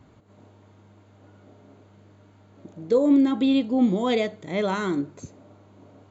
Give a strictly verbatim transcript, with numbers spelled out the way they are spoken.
дом на берегу моря таиланд